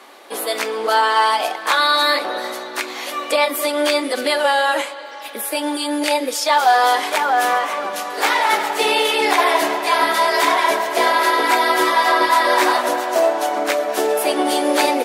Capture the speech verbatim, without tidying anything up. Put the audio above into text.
Reason why I'm dancing in the mirror and singing in the shower. La da dee, la da da, la da da. Singing in the